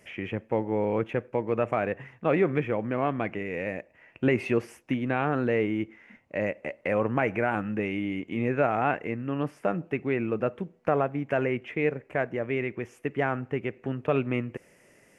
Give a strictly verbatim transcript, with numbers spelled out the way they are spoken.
c'è poco, c'è poco da fare. No, io invece ho mia mamma che è- lei si ostina, lei è, è- è ormai grande i- in età e nonostante quello, da tutta la vita lei cerca di avere queste piante che puntualmente